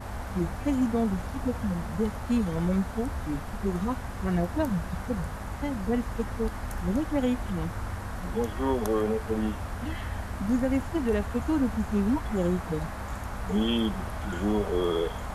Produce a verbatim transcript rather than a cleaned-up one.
Le président de Photographes décrit en même temps que les photographes amateurs ont fait de très belles photos. Bonjour Thierry. Bonjour euh, Nathalie. Vous avez fait de la photo depuis toujours, Thierry? Oui, toujours. Euh...